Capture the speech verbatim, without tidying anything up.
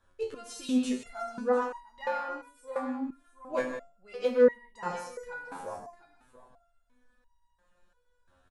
People seem to come right down from wherever it does come from.